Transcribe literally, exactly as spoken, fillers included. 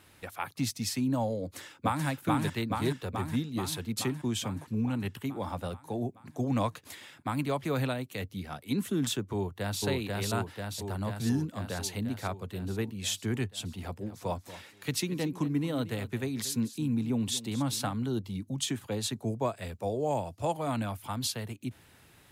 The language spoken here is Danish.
Ja, faktisk de senere år. Mange har ikke følt, at den mange, hjælp, der bevilges, og de tilbud, som kommunerne driver, har været gode, gode nok. Mange de oplever heller ikke, at de har indflydelse på deres sag, deres, eller deres, at der er nok deres, viden om deres handicap og den nødvendige støtte, som de har brug for. Kritikken den kulminerede, da bevægelsen En Million Stemmer samlede de utilfredse grupper af borgere og pårørende og fremsatte et